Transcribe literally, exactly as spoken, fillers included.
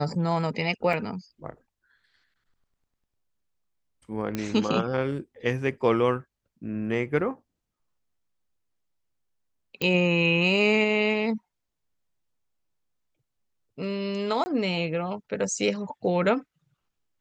No, no tiene cuernos. Vale. ¿Tu animal es de color negro? Eh, mm, no negro, pero sí es oscuro.